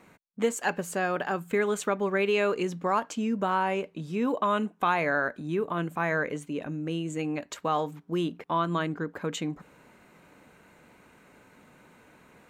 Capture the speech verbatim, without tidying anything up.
This episode of Fearless Rebel Radio is brought to you by You on Fire. You on Fire is the amazing twelve-week online group coaching program